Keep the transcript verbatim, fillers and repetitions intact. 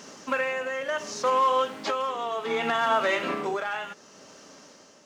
Hombre de las ocho bienaventuranzas.